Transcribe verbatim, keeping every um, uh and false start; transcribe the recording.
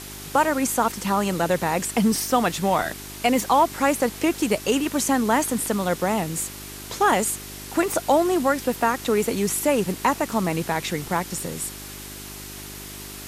buttery soft Italian leather bags, and so much more. And is all priced at fifty to eighty percent less than similar brands. Plus, Quince only works with factories that use safe and ethical manufacturing practices.